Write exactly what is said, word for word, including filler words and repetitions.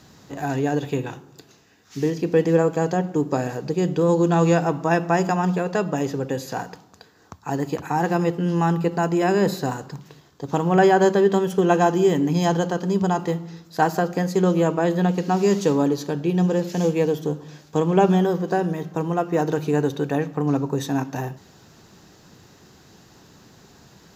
याद रखिएगा। ब्रिज की परिधि बराबर क्या होता है टू पाई आर। देखिए दो गुना हो गया। अब बाई पाई का मान क्या होता है बाईस बटे सात। और देखिए आर का मान कितना दिया गया सात। तो फार्मूला याद है तभी तो हम इसको लगा दिए, नहीं याद रहता तो नहीं बनाते। सात सात कैंसिल हो गया, बाईस दुना कितना हो गया चौवालीस का डी नंबर ऑप्शन हो गया दोस्तों। फार्मूला मैंने पता है फार्मूला पे याद रखिएगा दोस्तों, डायरेक्ट फार्मूला पर क्वेश्चन आता है।